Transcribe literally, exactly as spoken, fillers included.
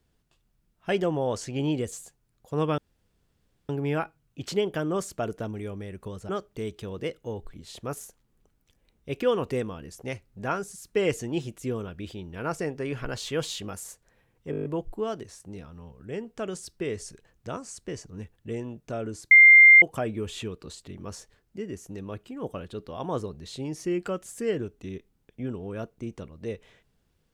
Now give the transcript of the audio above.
はいどうも、杉兄です。この番組はいちねんかんのスパルタ無料メール講座の提供でお送りします。え今日のテーマはですね、ダンススペースに必要な備品ななせんという話をします。え僕はですね、あのレンタルスペース、ダンススペースのね、レンタルスペースを開業しようとしています。でですね、まあ昨日からちょっと Amazon で新生活セールっていうのをやっていたので、